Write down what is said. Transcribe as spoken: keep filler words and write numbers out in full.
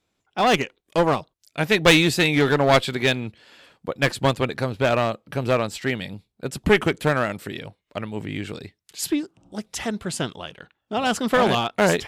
I like it overall. I think by you saying you're going to watch it again what, next month when it comes out on comes out on streaming, it's a pretty quick turnaround for you on a movie usually. Just be like ten percent lighter. Not asking for all a right, lot. All right.